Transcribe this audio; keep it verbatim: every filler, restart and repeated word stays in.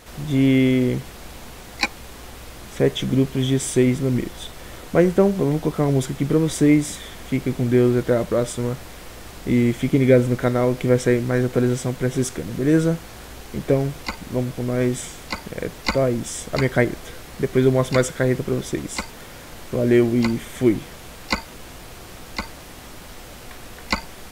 de sete grupos de seis lamedos. Mas então, eu vou colocar uma música aqui pra vocês. Fiquem com Deus, até a próxima. E fiquem ligados no canal que vai sair mais atualização pra essa scan, beleza? Então, vamos com nós. É, Thais, a minha carreta. Depois eu mostro mais essa carreta pra vocês. Valeu e fui.